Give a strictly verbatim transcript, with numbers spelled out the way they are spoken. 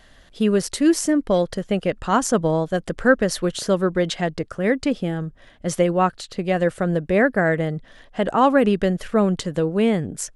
He was too simple to think it possible that the purpose which Silverbridge had declared to him, as they walked together from the Bear Garden, had already been thrown to the winds.